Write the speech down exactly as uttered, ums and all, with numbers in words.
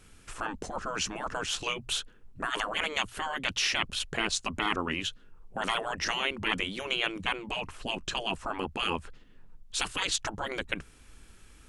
From Porter's mortar sloops, nor the running of Farragut ships past the batteries, where they were joined by the Union gunboat flotilla from above, sufficed to bring the Confederates